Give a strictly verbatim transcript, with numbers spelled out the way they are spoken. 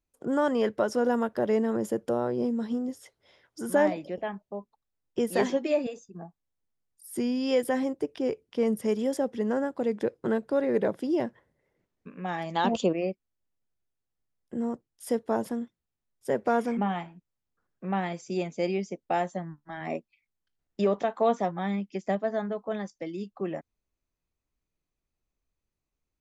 No, ni el paso de la Macarena me sé todavía, imagínese. Usted sabe Mae, yo que tampoco. Y esa, eso es viejísimo. sí, esa gente que, que en serio se aprenda una, coreogra- una coreografía. Mae, nada que ver. No, se pasan, se pasan. Mae, mae, sí, en serio se pasan, mae. Y otra cosa, mae, ¿qué está pasando con las películas?